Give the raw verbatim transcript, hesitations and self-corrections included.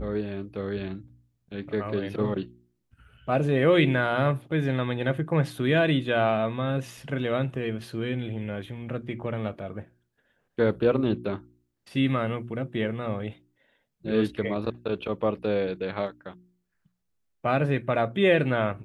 Todo bien, todo bien. Eh, ¿Qué, Ah, qué hizo bueno. hoy? Parce, hoy nada, pues en la mañana fui como a estudiar y ya más relevante, estuve en el gimnasio un ratico ahora en la tarde. ¿Qué piernita? Sí, mano, pura pierna hoy. ¿Y vos ¿Y qué qué? más has hecho aparte de, de jaca? Parce, para pierna.